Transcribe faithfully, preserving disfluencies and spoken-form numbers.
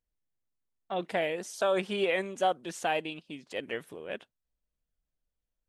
Okay, so he ends up deciding he's gender fluid.